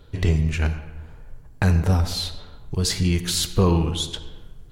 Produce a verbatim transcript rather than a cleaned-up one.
danger, and thus was he exposed